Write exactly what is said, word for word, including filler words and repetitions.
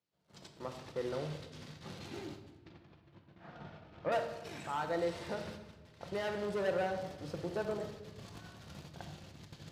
मस्त खेल रहा हूँ। अबे पागल है, अपने आप नीचे कर रहा है, मुझसे पूछा तूने?